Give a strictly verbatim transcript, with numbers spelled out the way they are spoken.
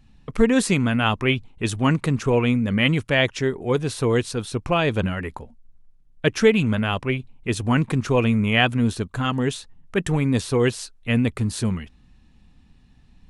A producing monopoly is one controlling the manufacture or the source of supply of an article. A trading monopoly is one controlling the avenues of commerce between the source and the consumer.